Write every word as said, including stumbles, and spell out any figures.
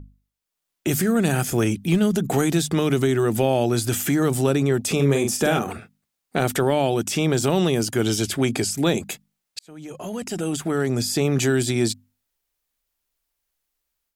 If you're an athlete, you know the greatest motivator of all is the fear of letting your teammates down. After all, a team is only as good as its weakest link. So you owe it to those wearing the same jersey as